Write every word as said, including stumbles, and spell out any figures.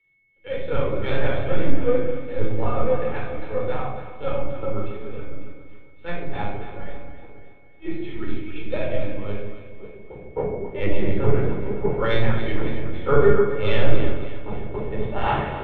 Okay, so we're going to have study input, and a lot of it has to be filled out. So number two is a second passive train. Is to receive that input and use them. The brain has to interpret and decide.